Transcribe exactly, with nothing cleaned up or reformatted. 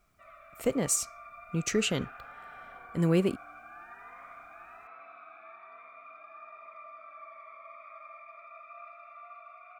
fitness, nutrition, and the way that